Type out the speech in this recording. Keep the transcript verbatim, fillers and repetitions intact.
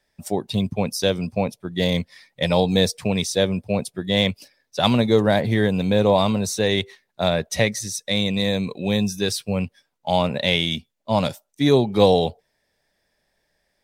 fourteen point seven points per game, and Ole Miss twenty-seven points per game. So I'm going to go right here in the middle. I'm going to say uh, Texas A and M wins this one on a on a field goal.